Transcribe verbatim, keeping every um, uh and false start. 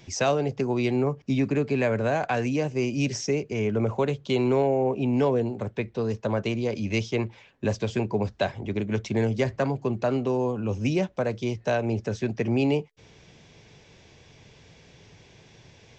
en este gobierno, y yo creo que la verdad, a días de irse, eh, lo mejor es que no innoven respecto de esta materia y dejen la situación como está. Yo creo que los chilenos ya estamos contando los días para que esta administración termine.